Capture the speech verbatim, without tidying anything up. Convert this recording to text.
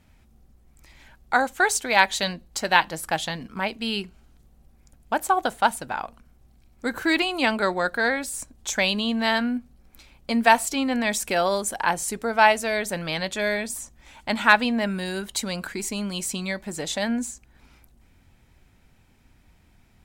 Our first reaction to that discussion might be, what's all the fuss about? Recruiting younger workers, training them, investing in their skills as supervisors and managers, and having them move to increasingly senior positions